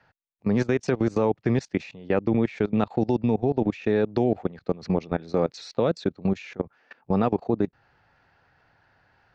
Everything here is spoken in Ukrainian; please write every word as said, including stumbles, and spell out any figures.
Мені здається, ви заоптимістичні. Я думаю, що на холодну голову ще довго ніхто не зможе аналізувати цю ситуацію, тому що вона виходить